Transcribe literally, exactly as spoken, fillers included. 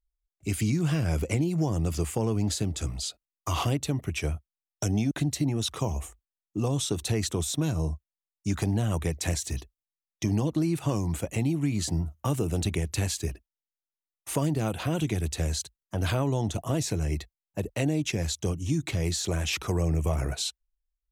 If you have any one of the following symptoms, a high temperature, a new continuous cough, loss of taste or smell, you can now get tested. Do not leave home for any reason other than to get tested. Find out how to get a test and how long to isolate at nhs dot uk slash coronavirus.